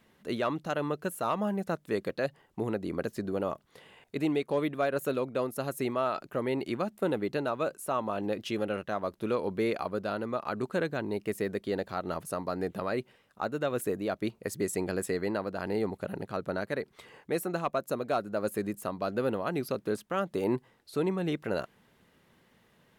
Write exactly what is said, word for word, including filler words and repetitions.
යම් තරමක සාමාන්‍ය තත්වයකට මුහුණ දීමට සිදුවනවා. ඉතින් මේ කොවිඩ් වෛරස ලොක්ඩවුන් සහ සීමා ක්‍රමෙන් ඉවත් වන විට නව සාමාන්‍ය ජීවන රටාවක් තුළ ඔබේ අවදානම අඩු කරගන්නේ කෙසේද කියන කාරණාව සම්බන්ධයෙන් තමයි අද දවසේදී අපි එස් බී එස් සිංහල සේවයෙන් අවධානය යොමු කරන්න කල්පනා කරේ. මේ සඳහා අපත් සමග අද දවසේදීත් සම්බන්ධ වෙනවා නිව් සවුත් වේල්ස් ප්‍රාන්තයෙන් සුනිමලී ප්‍රනාන්දු.